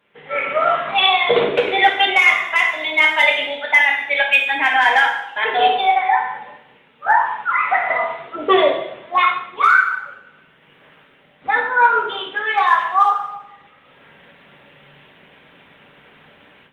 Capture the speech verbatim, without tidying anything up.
Silupin na. Pato nyo na pala kibubutan ng silupin ng halo-halo. Pato.